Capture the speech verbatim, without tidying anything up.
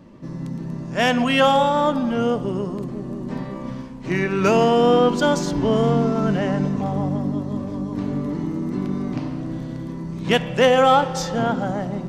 And we all know he loves us one and all. Yet there are times